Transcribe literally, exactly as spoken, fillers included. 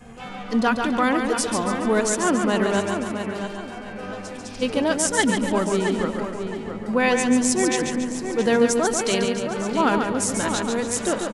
In Doctor Barnacutt's hall, where a sound might have taken outside before being broken, whereas in the surgery, where there was less data, the alarm was smashed where it stood.